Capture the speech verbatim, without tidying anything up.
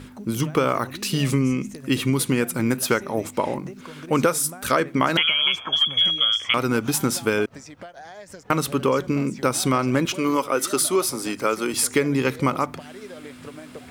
super aktiven, ich muss mir jetzt ein Netzwerk aufbauen. Und das treibt meine gerade in der Businesswelt. Kann es bedeuten, dass man Menschen nur noch als Ressourcen sieht. Also ich scanne direkt mal ab,